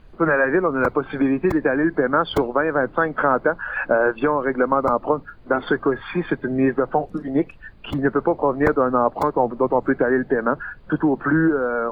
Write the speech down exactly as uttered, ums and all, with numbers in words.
À la ville, on a la possibilité d'étaler le paiement sur vingt, vingt-cinq, trente ans euh, via un règlement d'emprunt. Dans ce cas-ci, c'est une mise de fonds unique qui ne peut pas provenir d'un emprunt dont on peut étaler le paiement. Tout au plus, euh,